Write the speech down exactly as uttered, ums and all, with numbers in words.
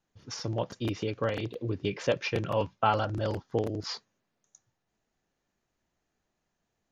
somewhat easier grade, with the exception of Bala Mill Falls.